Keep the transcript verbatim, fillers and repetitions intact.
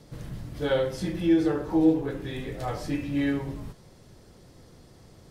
The C P Us are cooled with the uh, C P U